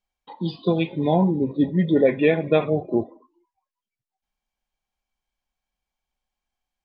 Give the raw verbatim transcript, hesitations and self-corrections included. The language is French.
Historiquement, le début de la guerre d'Arauco.